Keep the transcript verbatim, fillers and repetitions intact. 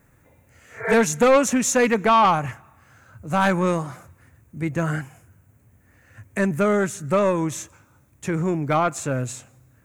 There's those who say to God, thy will be done. And there's those to whom God says,